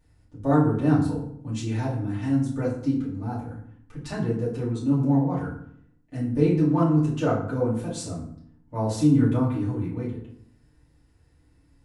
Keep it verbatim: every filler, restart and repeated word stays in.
The barber damsel, when she had him a hand's breadth deep in lather, pretended that there was no more water, and bade the one with the jug go and fetch some, while Señor Don Quixote waited.